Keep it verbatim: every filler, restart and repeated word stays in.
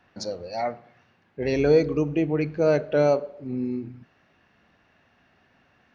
যাবে। আর railway group D পরীক্ষা একটা